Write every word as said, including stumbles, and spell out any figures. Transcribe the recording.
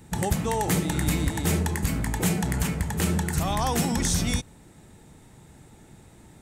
봄돌이 자우시